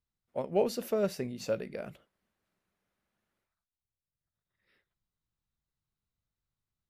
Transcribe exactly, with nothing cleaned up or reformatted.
What was the first thing you said again?